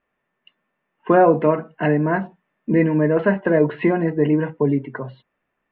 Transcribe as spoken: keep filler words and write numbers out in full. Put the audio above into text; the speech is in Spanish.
Fue autor, además, de numerosas traducciones de libros políticos.